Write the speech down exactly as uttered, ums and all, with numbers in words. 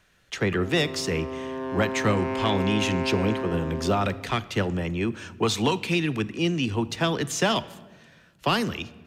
Trader Vic's, a retro Polynesian joint with an exotic cocktail menu, was located within the hotel itself. Finally,